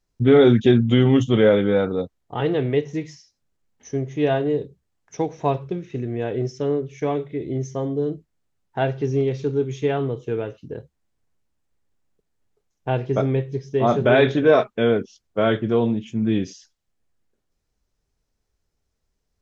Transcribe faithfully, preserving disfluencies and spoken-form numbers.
Değil mi? Kesin duymuştur yani bir yerde. Aynen Matrix, çünkü yani çok farklı bir film ya. İnsanın, şu anki insanlığın, herkesin yaşadığı bir şeyi anlatıyor belki de. Herkesin Be- Matrix'te Ha, yaşadığı. belki de evet. Belki de onun içindeyiz.